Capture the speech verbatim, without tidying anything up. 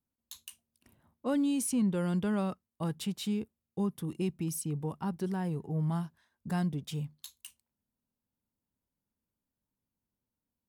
Onye isi ndọrọndọrọ ọchịchị otu A P C bụ Abdullahi Umar Ganduje.